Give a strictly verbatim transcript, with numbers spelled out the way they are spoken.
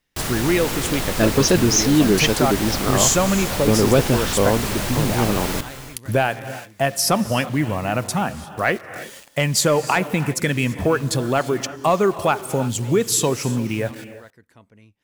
Elle possède aussi le château de Lismore dans le Waterford en Irlande. That at some point we run out of time, right? And so I think it's going to be important to leverage other platforms with social media